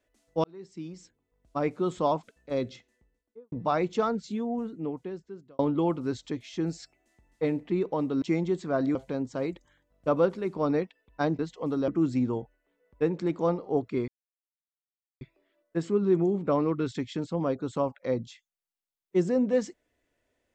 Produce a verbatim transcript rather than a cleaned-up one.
Policies, Microsoft Edge. If by chance you notice this download restrictions entry on the change its value left hand side, double click on it and just on the left to zero. Then click on OK. This will remove download restrictions from Microsoft Edge. Isn't this